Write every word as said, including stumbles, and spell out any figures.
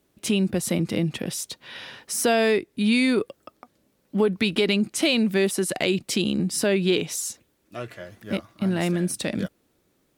ten percent interest. So you would be getting ten versus eighteen. So yes. Okay, yeah. In layman's term. Yeah.